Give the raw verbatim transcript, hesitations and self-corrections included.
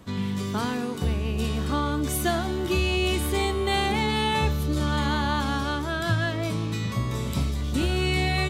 Far away honk some geese in their flight. Here